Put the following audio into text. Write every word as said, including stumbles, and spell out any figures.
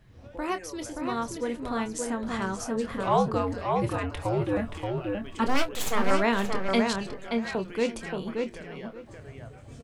Perhaps Missus Moss would have planned somehow so we could all go if I told her. I'd like to have her around, and, and feel good to me.